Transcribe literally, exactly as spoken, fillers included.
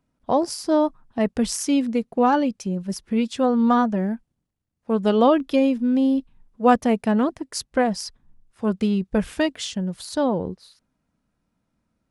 Also, I perceive the quality of a spiritual mother, for the Lord gave me what I cannot express for the perfection of souls.